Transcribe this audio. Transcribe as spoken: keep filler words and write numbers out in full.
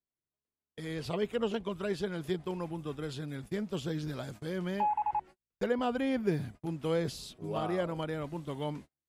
Eh, Sabéis que nos encontráis en el ciento uno punto tres, en el ciento seis de la F M, telemadrid punto es, wow. mariano mariano punto com